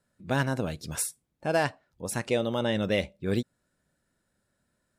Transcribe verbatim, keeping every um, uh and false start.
バーなどは行きます。ただ、お酒を飲まないので、より